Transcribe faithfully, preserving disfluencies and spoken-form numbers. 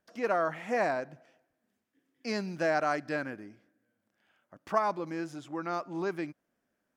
get our head in that identity. Our problem is, is we're not living